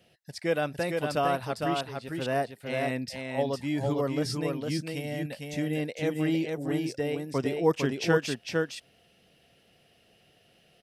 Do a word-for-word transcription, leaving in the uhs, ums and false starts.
That's good. I'm That's thankful, good. I'm Todd. Thankful, I appreciate, Todd. I appreciate you, for that. you for that. And, and all of you who are listening, you, listening, you can, you can tune in every, every Wednesday, Wednesday for the Orchard, for the Church, Orchard Church